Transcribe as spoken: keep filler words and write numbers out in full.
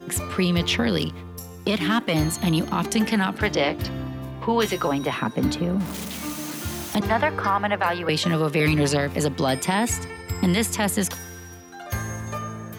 prematurely. It happens, and you often cannot predict who is it going to happen to. Another common evaluation of ovarian reserve is a blood test, and this test is